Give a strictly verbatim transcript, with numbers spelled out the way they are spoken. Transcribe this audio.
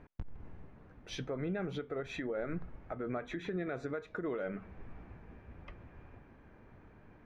Przypominam, że prosiłem, aby Maciusia nie nazywać królem.